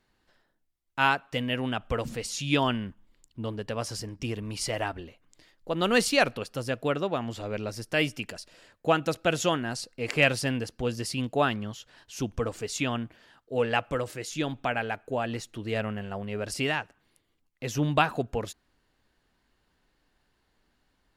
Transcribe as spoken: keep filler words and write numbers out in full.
a tener una profesión donde te vas a sentir miserable. Cuando no es cierto, ¿estás de acuerdo? Vamos a ver las estadísticas. ¿Cuántas personas ejercen después de cinco años su profesión o la profesión para la cual estudiaron en la universidad? Es un bajo porcentaje.